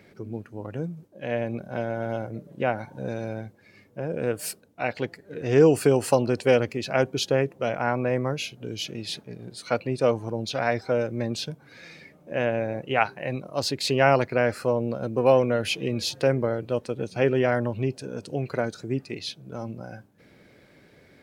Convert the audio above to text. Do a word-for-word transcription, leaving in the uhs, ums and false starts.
moet worden. En uh, ja, uh, uh, eigenlijk heel veel van dit werk is uitbesteed bij aannemers. Dus is, het gaat niet over onze eigen mensen. Uh, ja, en als ik signalen krijg van uh, bewoners in september dat er het hele jaar nog niet het onkruidgebied is, dan... Uh,